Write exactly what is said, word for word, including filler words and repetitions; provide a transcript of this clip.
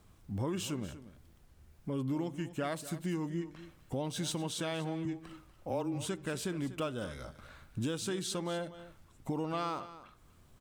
भविष्य में मजदूरों की क्या स्थिति होगी, कौन सी समस्याएं होंगी और उनसे कैसे निपटा जाएगा। जैसे इस समय कोरोना